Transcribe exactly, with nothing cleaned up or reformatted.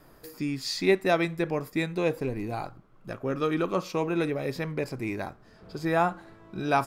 diecisiete a veinte por ciento de celeridad, ¿de acuerdo? Y luego sobre lo llevaréis en versatilidad. Esa sería la